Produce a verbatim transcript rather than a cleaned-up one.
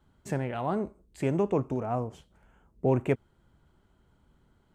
se negaban siendo torturados, porque